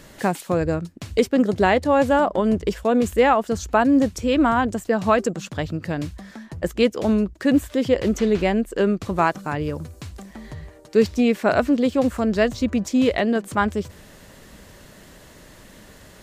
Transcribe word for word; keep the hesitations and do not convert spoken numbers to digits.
Podcast-Folge. Ich bin Grit Leithäuser und ich freue mich sehr auf das spannende Thema, das wir heute besprechen können. Es geht um künstliche Intelligenz im Privatradio. Durch die Veröffentlichung von ChatGPT Ende zwanzig